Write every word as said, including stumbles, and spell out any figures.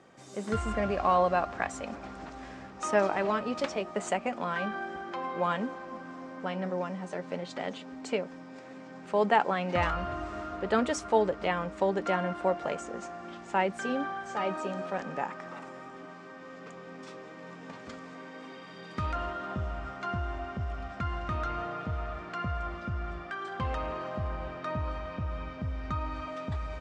is this is going to be all about pressing. So I want you to take the second line, one, line number one has our finished edge, two, fold that line down, but don't just fold it down, fold it down in four places. Side seam, side seam, front and back.